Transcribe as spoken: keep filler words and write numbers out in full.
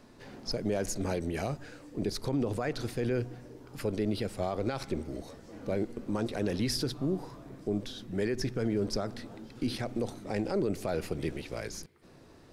Seit mehr als einem halben Jahr. Und jetzt kommen noch weitere Fälle, von denen ich erfahre nach dem Buch. Weil manch einer liest das Buch und meldet sich bei mir und sagt, ich habe noch einen anderen Fall, von dem ich weiß.